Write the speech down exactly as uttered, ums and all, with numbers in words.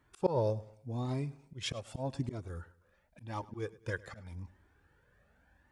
Fall, why, we shall fall together and outwit their cunning.